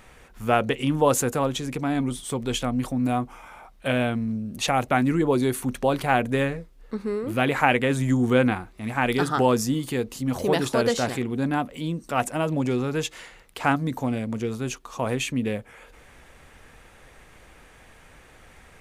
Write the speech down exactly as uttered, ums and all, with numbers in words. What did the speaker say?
و به این واسطه حالا چیزی که من امروز صبح داشتم میخوندم شرط بندی روی بازی فوتبال کرده ولی هرگز یووه نه، یعنی هرگز آها. بازی که تیم خودش, تیم خودش درش دخیل بوده نه. این قطعا از مجازاتش کم میکنه، مجازاتش کاهش میده.